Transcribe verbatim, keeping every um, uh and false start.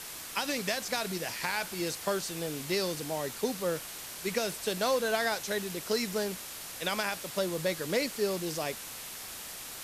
I think that's got to be the happiest person in the deal is Amari Cooper, because to know that I got traded to Cleveland and I'm going to have to play with Baker Mayfield is like,